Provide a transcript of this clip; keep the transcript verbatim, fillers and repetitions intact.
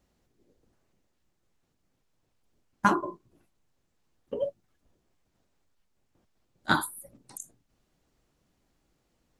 Tá bom. Tá.